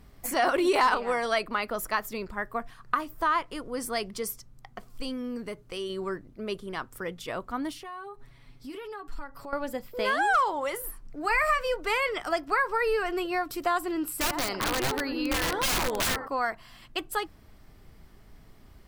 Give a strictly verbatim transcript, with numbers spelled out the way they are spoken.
So, yeah, yeah, where, like, Michael Scott's doing parkour. I thought it was, like, just a thing that they were making up for a joke on the show. You didn't know parkour was a thing? No! Is, where have you been? Like, where were you in the year of two thousand seven or whatever year? No. Parkour. It's like